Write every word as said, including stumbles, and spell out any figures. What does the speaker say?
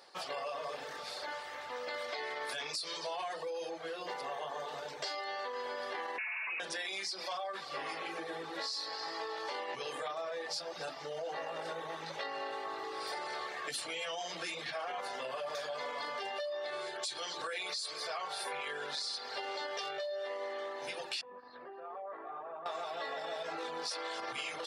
Then tomorrow will dawn. The days of our years will rise on that morn. If we only have love to embrace without fears, we will kiss with our eyes. We will